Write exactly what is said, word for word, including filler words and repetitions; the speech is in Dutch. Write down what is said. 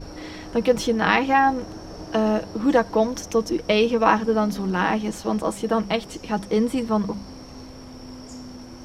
dan kun je nagaan uh, hoe dat komt tot je eigen waarde dan zo laag is. Want als je dan echt gaat inzien van